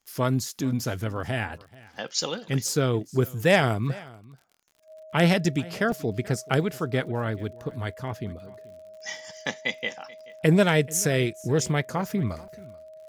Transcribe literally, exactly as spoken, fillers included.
fun students I've ever had. Absolutely. And so with them, I had to be careful because I would forget where I would put my coffee mug. Yeah. And then I'd say, where's my coffee mug?